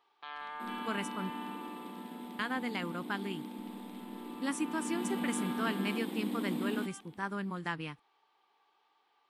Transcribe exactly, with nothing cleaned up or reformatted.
Correspondiente de la Europa League. La situación se presentó al medio tiempo del duelo disputado en Moldavia.